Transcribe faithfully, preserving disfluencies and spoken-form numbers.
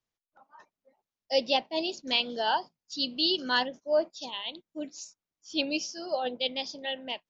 A Japanese manga, Chibi Maruko-chan, puts Shimizu on the national map.